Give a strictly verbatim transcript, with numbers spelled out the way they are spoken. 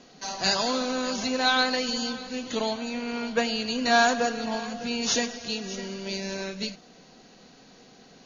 أأنزل عليه الذكر من بيننا بل هم في شك من ذكر